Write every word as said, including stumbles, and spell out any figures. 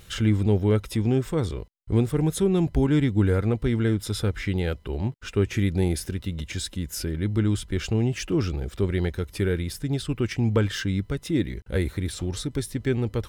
шли в новую активную фазу. В информационном поле регулярно появляются сообщения о том, что очередные стратегические цели были успешно уничтожены, в то время как террористы несут очень большие потери, а их ресурсы постепенно подходят